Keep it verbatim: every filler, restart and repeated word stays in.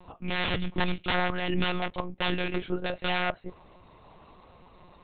Mais du coup, l'histoire elle-même en tant que telle, les choses à faire, c'est